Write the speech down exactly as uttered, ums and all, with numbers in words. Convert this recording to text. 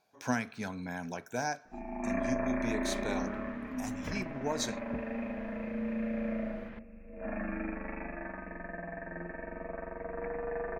prank young man like that, and you will be expelled. And he wasn't.